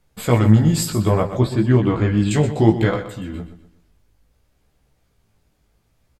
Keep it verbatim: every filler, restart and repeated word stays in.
Faire le ministre dans la procédure de révision coopérative.